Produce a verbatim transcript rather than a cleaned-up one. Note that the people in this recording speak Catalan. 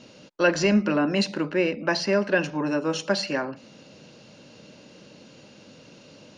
L'exemple més proper va ser el transbordador espacial.